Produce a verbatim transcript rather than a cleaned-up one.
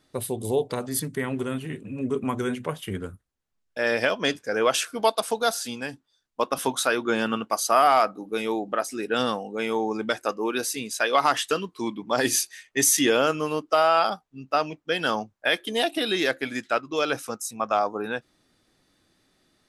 Botafogo voltar a desempenhar um grande, um- uma grande partida. É, realmente, cara, eu acho que o Botafogo é assim, né? O Botafogo saiu ganhando ano passado, ganhou o Brasileirão, ganhou o Libertadores, assim, saiu arrastando tudo, mas esse ano não tá, não tá muito bem, não. É que nem aquele, aquele ditado do elefante em cima da árvore, né?